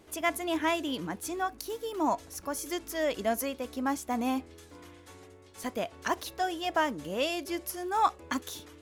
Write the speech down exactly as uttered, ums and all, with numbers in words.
いちがつに入り、街の木々も少しずつ色づいてきましたね。さて、秋といえば芸術の秋。